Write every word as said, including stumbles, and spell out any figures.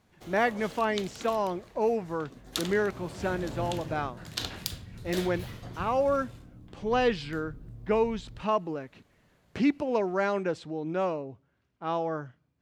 magnifying song over the miracle Son is all about. And when our pleasure goes public, people around us will know our